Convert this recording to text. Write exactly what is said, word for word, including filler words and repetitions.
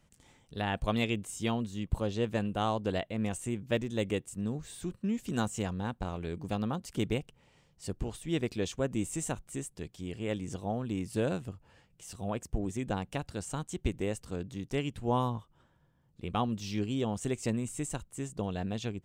La première édition du projet Vendor de la M R C Vallée de la Gatineau, soutenu financièrement par le gouvernement du Québec, se poursuit avec le choix des six artistes qui réaliseront les œuvres qui seront exposées dans quatre sentiers pédestres du territoire. Les membres du jury ont sélectionné six artistes dont la majorité